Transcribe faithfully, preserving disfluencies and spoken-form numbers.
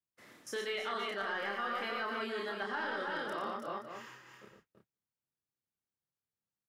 Så det är alltid det här, ja, okej, okay, jag har ljuden det här rummet då.